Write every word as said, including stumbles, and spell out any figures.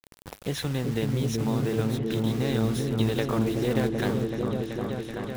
Es un endemismo de los Pirineos y de la cordillera Cantábrica.